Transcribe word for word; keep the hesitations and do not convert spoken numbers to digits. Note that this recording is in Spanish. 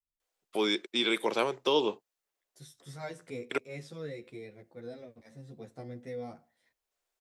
y recordaban todo. Tú, tú sabes que Pero, eso de que recuerdan lo que hacen supuestamente va